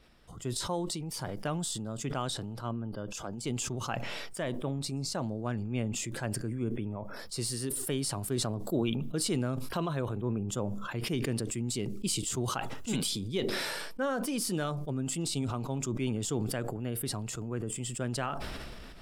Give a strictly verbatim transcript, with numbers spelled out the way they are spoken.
我觉得超精彩。当时呢，去搭乘他们的船舰出海，在东京相模湾里面去看这个阅兵哦，其实是非常非常的过瘾。而且呢，他们还有很多民众还可以跟着军舰一起出海去体验。嗯、那这一次呢，我们军情航空主编也是我们在国内非常权威的军事专家。